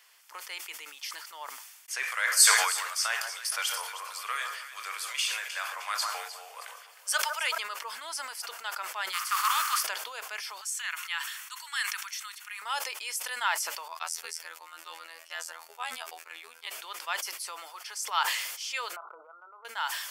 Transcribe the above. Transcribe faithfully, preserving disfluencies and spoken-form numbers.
протиепідемічних норм. Цей проект сьогодні на сайті Міністерства охорони здоров'я буде розміщений для громадського обговорення. За попередніми прогнозами, вступна кампанія цього року стартує першого серпня. Документи почнуть приймати із тринадцятого, а списки рекомендованих для зарахування оприлюднять до двадцять сьомого числа. Ще одна приємна новина.